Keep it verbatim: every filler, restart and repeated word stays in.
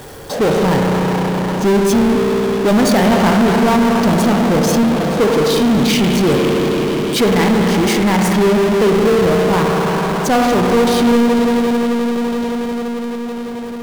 错换。如今，我们想要把目光转向火星或者虚拟世界，却难以直视那些被边缘化、遭受剥削、